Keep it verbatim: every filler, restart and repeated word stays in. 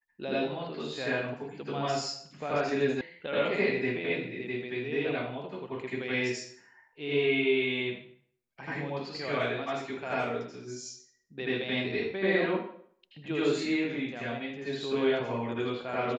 Las motos sean un poquito más fáciles de claro que depende, depende de la moto, porque, pues, eh, hay motos que valen más que un carro, entonces depende, pero yo sí definitivamente estoy a favor de los carros